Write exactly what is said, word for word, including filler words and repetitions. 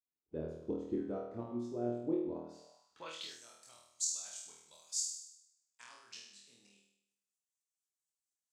That's plushcare.com slash weight loss. Plushcare.com slash weight loss. Allergens in the